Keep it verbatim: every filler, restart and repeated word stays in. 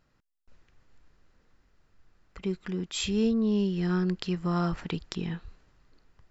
приключения янки в африке